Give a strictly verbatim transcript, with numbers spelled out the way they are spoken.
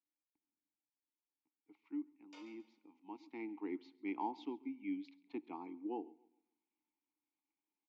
The fruit and leaves of Mustang grapes may also be used to dye wool.